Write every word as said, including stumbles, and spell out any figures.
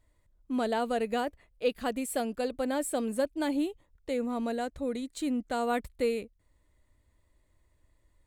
मला वर्गात एखादी संकल्पना समजत नाही तेव्हा मला थोडी चिंता वाटते.